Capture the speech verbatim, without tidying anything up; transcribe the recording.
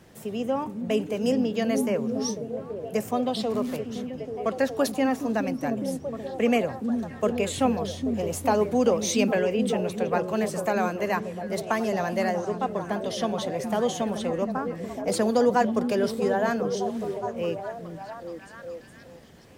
recibido veinte mil millones de euros de fondos europeos por tres cuestiones fundamentales. Primero, porque somos el Estado puro, siempre lo he dicho, en nuestros balcones está la bandera de España y la bandera de Europa, por tanto somos el Estado, somos Europa. En segundo lugar, porque los ciudadanos eh,